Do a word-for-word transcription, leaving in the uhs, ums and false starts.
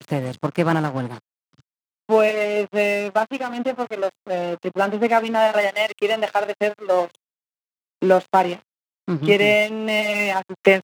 ustedes? ¿Por qué van a la huelga? Pues eh, básicamente porque los eh, tripulantes de cabina de Ryanair quieren dejar de ser los, los parias. Uh-huh. Quieren eh, asistencia,